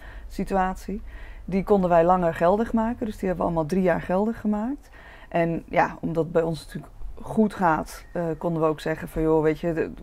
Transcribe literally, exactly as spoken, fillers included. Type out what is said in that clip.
situatie. Die konden wij langer geldig maken, dus die hebben we allemaal drie jaar geldig gemaakt. En ja, omdat het bij ons natuurlijk goed gaat, uh, konden we ook zeggen van joh, weet je, de,